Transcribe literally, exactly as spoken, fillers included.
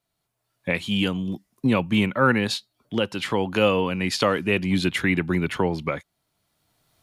And he, um, you know, being earnest, let the troll go, and they start. They had to use a tree to bring the trolls back.